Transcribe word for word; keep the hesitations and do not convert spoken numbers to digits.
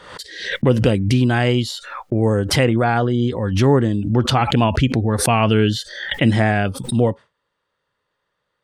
whether it be like D Nice or Teddy Riley or Jordan, we're talking about people who are fathers and have more